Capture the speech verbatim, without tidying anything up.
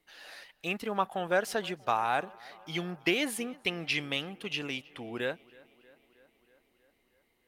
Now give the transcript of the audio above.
Entre uma conversa de bar e um desentendimento de leitura,